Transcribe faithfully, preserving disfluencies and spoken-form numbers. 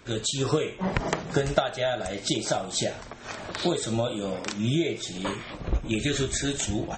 这个机会跟大家来介绍一下，为什么有渔业节，也就是吃竹丸。